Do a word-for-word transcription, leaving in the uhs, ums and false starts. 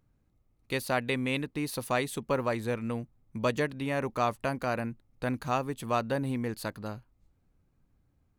ਕਿ ਸਾਡੇ ਮਿਹਨਤੀ ਸਫ਼ਾਈ ਸੁਪਰਵਾਈਜ਼ਰ ਨੂੰ ਬਜਟ ਦੀਆਂ ਰੁਕਾਵਟਾਂ ਕਾਰਨ ਤਨਖਾਹ ਵਿੱਚ ਵਾਧਾ ਨਹੀਂ ਮਿਲ ਸਕਦਾ।